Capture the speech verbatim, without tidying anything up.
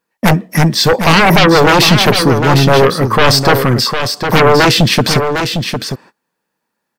And and so all of our relationships with one another across difference are relationships of relationships of